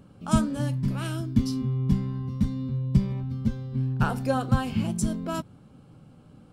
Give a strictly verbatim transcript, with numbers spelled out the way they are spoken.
on the ground. I've got my head above